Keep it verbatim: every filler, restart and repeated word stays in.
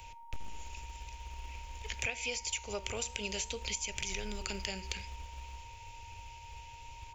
отправь весточку вопрос по недоступности определенного контента